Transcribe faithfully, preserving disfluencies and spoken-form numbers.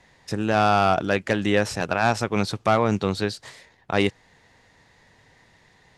la, la alcaldía se atrasa con esos pagos, entonces ahí